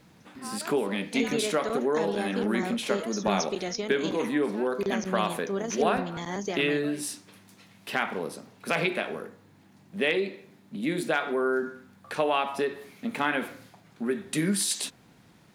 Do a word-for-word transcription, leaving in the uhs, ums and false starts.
This is cool. We're going to deconstruct the world and then reconstruct with the Bible. Biblical view of work and profit. What is capitalism? Because I hate that word. They use that word, co-opted, and kind of reduced